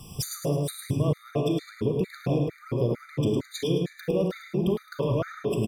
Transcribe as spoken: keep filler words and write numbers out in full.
માં